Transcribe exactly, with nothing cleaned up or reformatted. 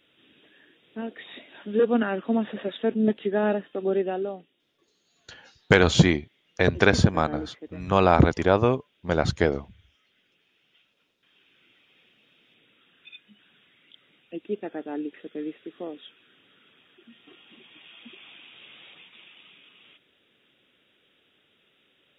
Εντάξει, βλέπω να ερχόμαστε σας φέρνουμε τσιγάρα στον Κορυδαλό. Pero sí, en tres semanas no la ha retirado, me las quedo. Εκεί θα καταλήξετε δυστυχώς.